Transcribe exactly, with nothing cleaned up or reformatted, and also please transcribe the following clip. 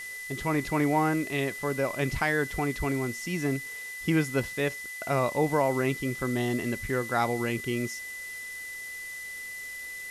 In twenty twenty-one, and for the entire twenty twenty-one season, he was the fifth uh, overall ranking for men in the Pure Gravel rankings.